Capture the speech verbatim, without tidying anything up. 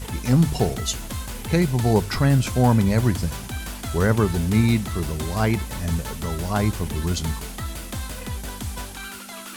the impulse capable of transforming everything, wherever the need for the light and the life of the risen Christ.